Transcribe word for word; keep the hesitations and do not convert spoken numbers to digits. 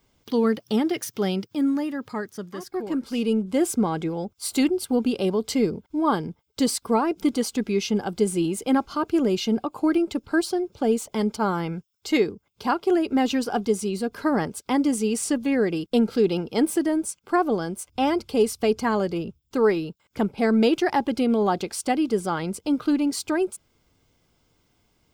explored and explained in later parts of this course. After completing this module, students will be able to one Describe the distribution of disease in a population according to person, place, and time. two Calculate measures of disease occurrence and disease severity, including incidence, prevalence, and case fatality. three Compare major epidemiologic study designs, including strengths